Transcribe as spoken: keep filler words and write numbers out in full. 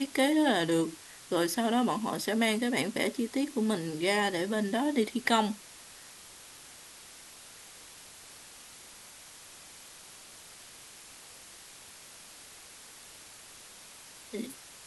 thiết kế đó là được. Rồi sau đó bọn họ sẽ mang cái bản vẽ chi tiết của mình ra để bên đó đi thi công.